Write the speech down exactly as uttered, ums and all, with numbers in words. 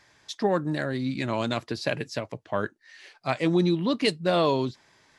extraordinary, you know, enough to set itself apart. Uh, and when you look at those,